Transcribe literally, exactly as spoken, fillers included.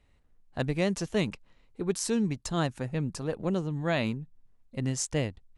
I began to think it would soon be time for him to let one of them reign in his stead.